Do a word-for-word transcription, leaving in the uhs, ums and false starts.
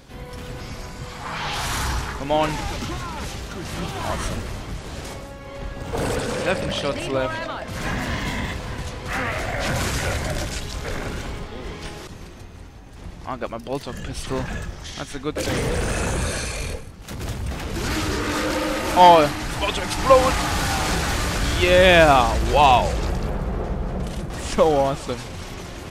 Come on. Awesome. eleven shots left. I got my Boltok pistol. That's a good thing. Oh, about to explode! Yeah! Wow! So awesome.